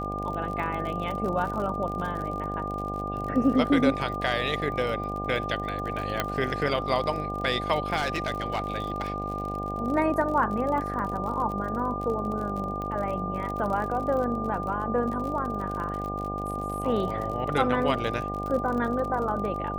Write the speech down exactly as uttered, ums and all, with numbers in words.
ออกกำลังกายอะไรเงี้ยถือว่าทรหดมากเลยนะคะก็คือเดินทางไกลนี่คือเดินเดินจากไหนไปไหนครับคือคือเราเราต้องไปเข้าค่ายที่ต่างจังหวัดอะไรอย่างงี้ป่ะในจังหวัดนี่แหละค่ะแต่ว่าออกมานอกตัวเมืองอะไรเงี้ยแต่ว่าก็เดินแบบว่าเดินทั้งวันนะคะสี่เดินทั้งวันเลยนะคือตอนนั้นด้วยตอนเราเด็กอ่ะ